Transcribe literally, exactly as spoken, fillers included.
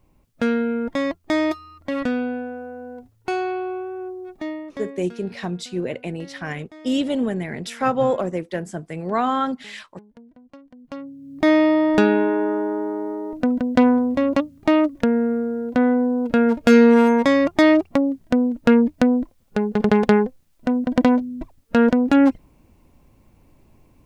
That they can come to you at any time, even when they're in trouble or they've done something wrong. Or